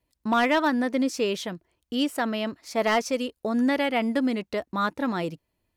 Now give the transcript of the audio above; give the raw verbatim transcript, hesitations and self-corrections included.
മഴ വന്നതിനു ശേഷം ഈ സമയം ശരാശരി ഒന്നര രണ്ടു മിനിറ്റ് മാത്രമായിരിക്കും.